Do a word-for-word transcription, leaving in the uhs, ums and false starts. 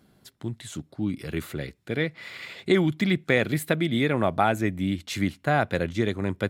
punti su cui riflettere e utili per ristabilire una base di civiltà, per agire con empatia